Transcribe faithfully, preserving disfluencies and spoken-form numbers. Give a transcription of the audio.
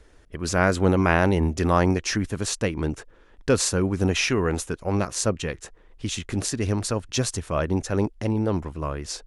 It was as when a man, in denying the truth of a statement, does so with an assurance that on that subject he should consider himself justified in telling any number of lies.